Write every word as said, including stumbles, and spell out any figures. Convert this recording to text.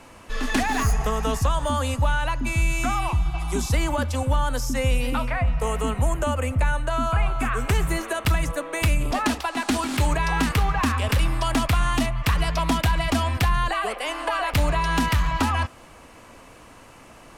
Todos somos igual aquí. You see what you wanna see. Okay. Todo el mundo brincando. Brinca. This is the place to be. Esto es para la cultura. cultura. Que el ritmo no pare. Dale como dale, don, dale. dale. Yo tengo la cura.